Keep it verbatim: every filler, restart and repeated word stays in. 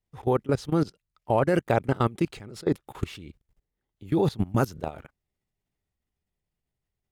ہوٹلس منٛز آرڈر کرنہٕ آمتِہ کھینہٕ سۭتۍ خوشی ۔ یہ اوس مزٕ دار ۔